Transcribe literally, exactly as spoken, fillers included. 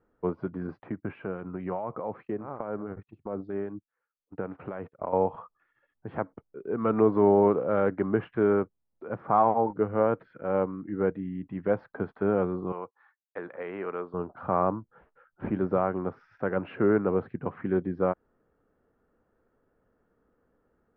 Und so dieses typische New York auf jeden Ah, Fall möchte ich mal sehen. Und dann vielleicht auch, ich habe immer nur so äh, gemischte Erfahrungen gehört ähm, über die, die Westküste, also so L A oder so ein Kram. Viele sagen, das ist da ganz schön, aber es gibt auch viele, die sagen,